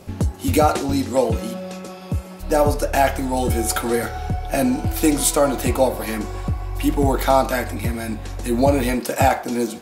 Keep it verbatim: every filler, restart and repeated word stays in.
he got the lead role. He, that was the acting role of his career, and things were starting to take off for him. People were contacting him and they wanted him to act in his